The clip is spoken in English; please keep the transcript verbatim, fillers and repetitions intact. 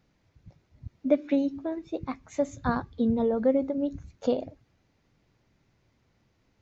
The frequency axes are in a logarithmic scale.